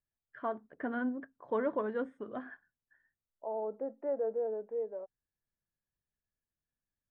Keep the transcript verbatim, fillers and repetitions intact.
好，可能活着活着就死了。哦，对对的对的对的。